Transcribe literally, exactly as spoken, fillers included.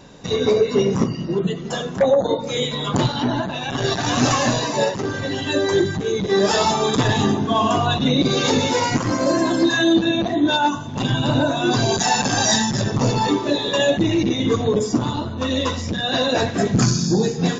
الذي يصعد ساكن